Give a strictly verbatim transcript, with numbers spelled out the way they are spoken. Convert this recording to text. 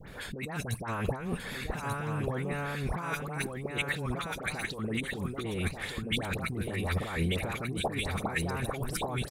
ในด้านต่างๆทั้งทางหน่วยงานภาครัฐเอกชนและประชาชนในญี่ปุ่นเองอยากรับมือกันอย่างไรนะครับวันนี้คุยกับอาจารย์พงศกร